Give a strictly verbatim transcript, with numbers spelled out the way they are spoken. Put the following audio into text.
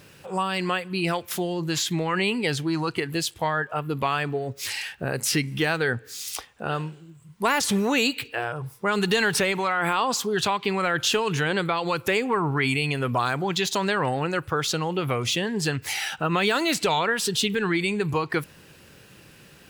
Line might be helpful this morning as we look at this part of the Bible uh, together. Um, last week, uh, around the dinner table at our house, we were talking with our children about what they were reading in the Bible just on their own, in their personal devotions. And uh, my youngest daughter said she'd been reading the book of